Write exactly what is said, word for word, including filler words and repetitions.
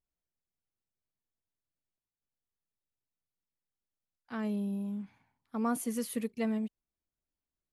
Ay. Aman sizi sürüklememiş.